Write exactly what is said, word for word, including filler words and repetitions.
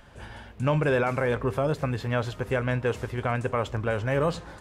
Nombre de Land Raider cruzado, están diseñados especialmente o específicamente para los templarios negros.